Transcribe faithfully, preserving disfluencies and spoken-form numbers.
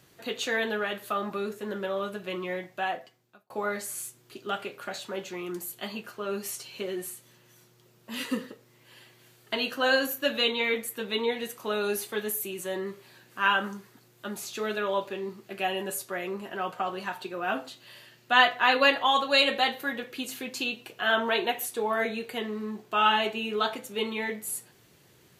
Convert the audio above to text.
Picture in the red phone booth in the middle of the vineyard, but of course Pete Luckett crushed my dreams, and he closed his and he closed the vineyards. The vineyard is closed for the season. Um, I'm sure they'll open again in the spring, and I'll probably have to go out. But I went all the way to Bedford to Pete's Frutique. Um, right next door you can buy the Luckett's Vineyards.